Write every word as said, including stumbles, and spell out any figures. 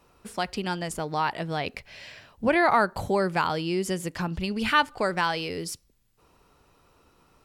reflecting on this a lot of like, what are our core values as a company? We have core values,